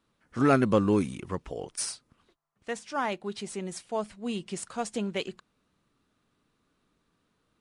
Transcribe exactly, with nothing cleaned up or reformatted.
Rulani Baloyi reports. The strike, which is in its fourth week, is costing the